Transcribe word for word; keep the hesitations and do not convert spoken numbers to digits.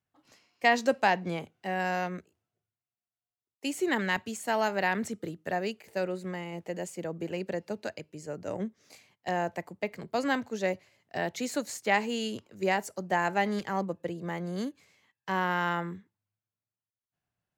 Každopádne, um, ty si nám napísala v rámci prípravy, ktorú sme teda si robili pred touto epizódou, uh, takú peknú poznámku, že uh, či sú vzťahy viac o dávaní alebo príjmaní. A